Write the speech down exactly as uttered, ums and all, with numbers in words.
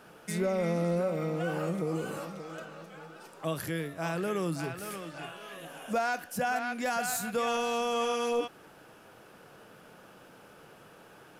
آخه اهل روزه وقت تنگ است و